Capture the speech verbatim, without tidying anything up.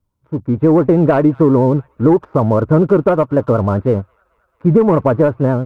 चुकीचे वटेन गाडी चलोवन लोक समर्थन करतात आपल्या कर्माचें. कितें म्हणपाचें असल्यांक?